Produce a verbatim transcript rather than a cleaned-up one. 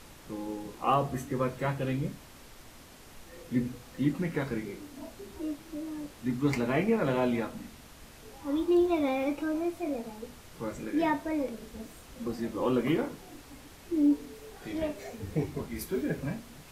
तो आप इसके बाद क्या करेंगे? लिप लिप में क्या करेंगे? लिप ग्लॉस लगाएंगे ना? लगा लिया आपने? अभी नहीं लगाया, थोड़ा सा लगाइए। थोड़ा सा लगाइए। यहाँ पर लगेगा बस। ये और लगेगा? ठीक है। इस पे भी रखना है।